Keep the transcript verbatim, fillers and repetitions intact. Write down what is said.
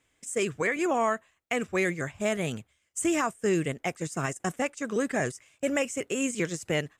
See where you are and where you're heading. See how food and exercise affect your glucose. It makes it easier to spend